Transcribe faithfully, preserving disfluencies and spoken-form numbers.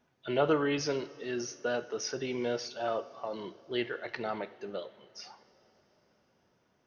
Another reason is that the city missed out on later economic developments.